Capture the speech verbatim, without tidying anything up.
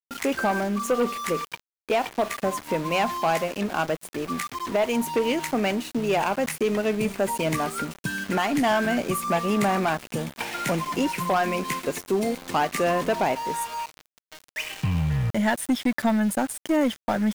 Willkommen zu Rückblick, der Podcast für mehr Freude im Arbeitsleben. Werde inspiriert von Menschen, die ihr Arbeitsleben Revue passieren lassen. Mein Name ist Marie May-Marktl und ich freue mich, dass du heute dabei bist. Herzlich willkommen, Saskia. Ich freue mich,